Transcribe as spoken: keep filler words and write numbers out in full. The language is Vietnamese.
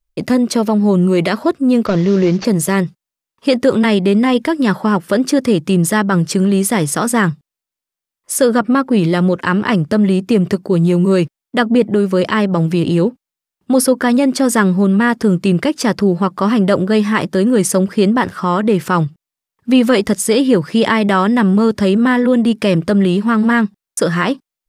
hiện thân cho vong hồn người đã khuất nhưng còn lưu luyến trần gian. Hiện tượng này đến nay các nhà khoa học vẫn chưa thể tìm ra bằng chứng lý giải rõ ràng. Sợ gặp ma quỷ là một ám ảnh tâm lý tiềm thực của nhiều người, đặc biệt đối với ai bóng vía yếu. Một số cá nhân cho rằng hồn ma thường tìm cách trả thù hoặc có hành động gây hại tới người sống khiến bạn khó đề phòng. Vì vậy thật dễ hiểu khi ai đó nằm mơ thấy ma luôn đi kèm tâm lý hoang mang, sợ hãi.